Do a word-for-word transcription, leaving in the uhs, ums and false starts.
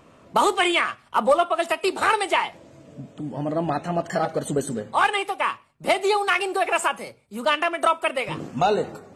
बहुत बढ़िया, अब बोलो पगल चट्टी भाड़ में जाए। तुम हमारा माथा मत खराब कर सुबह सुबह। और नहीं तो क्या, भेज दिए नागिन को एक साथ युगांडा में ड्रॉप कर देगा। मालिक